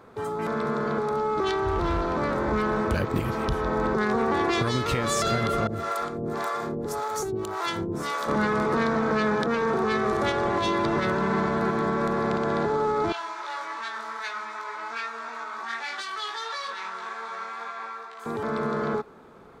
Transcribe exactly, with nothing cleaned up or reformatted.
Bleibt negativ. Rumblecast, keine Frage.